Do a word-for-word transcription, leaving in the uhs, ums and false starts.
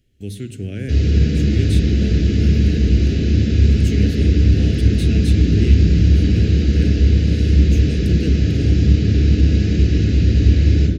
것을 좋아해 주위의 친구가 많이 있습니다. 그 중에서 더 잘 친한 친구들이 몇 명 있는데요. 중학교 때부터